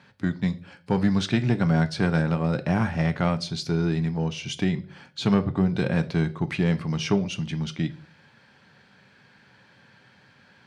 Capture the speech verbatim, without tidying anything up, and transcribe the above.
bygning, hvor vi måske ikke lægger mærke til, at der allerede er hackere til stede inde i vores system, som er begyndt at øh, kopiere information, som de måske